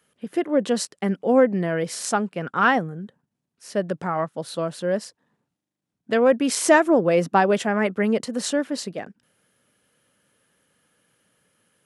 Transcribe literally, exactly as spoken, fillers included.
"If it were just an ordinary sunken island," said the powerful sorceress, "there would be several ways by which I might bring it to the surface again."